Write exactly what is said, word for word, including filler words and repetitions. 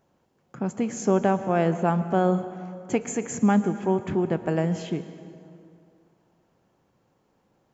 Caustic soda, for example, takes six months to flow through the balance sheet.